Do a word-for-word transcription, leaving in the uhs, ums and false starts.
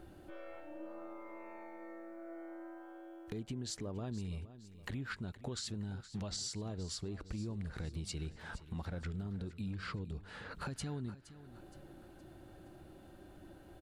Этими словами Кришна косвенно восславил своих приемных родителей Махараджу Нанду и Ешоду, хотя он и